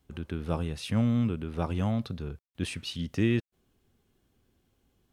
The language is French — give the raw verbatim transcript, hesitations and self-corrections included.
de, de variations, de, de variantes, de, de subtilités.